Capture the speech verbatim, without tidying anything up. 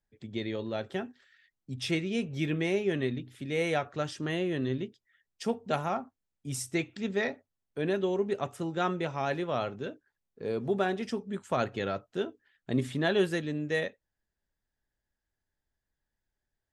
geri yollarken içeriye girmeye yönelik, fileye yaklaşmaya yönelik çok daha istekli ve öne doğru bir atılgan bir hali vardı. E, bu bence çok büyük fark yarattı. Hani final özelinde